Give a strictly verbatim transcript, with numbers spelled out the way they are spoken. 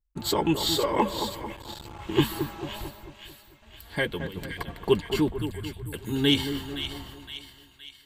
Xong xong hai tụi mình cột chuột đi